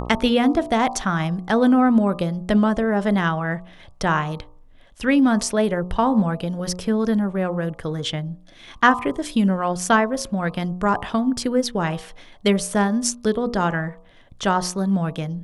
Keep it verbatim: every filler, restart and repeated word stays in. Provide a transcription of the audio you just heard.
At the end of that time, Eleanor Morgan, the mother of an hour, died. Three months later, Paul Morgan was killed in a railroad collision. After the funeral, Cyrus Morgan brought home to his wife their son's little daughter, Jocelyn Morgan.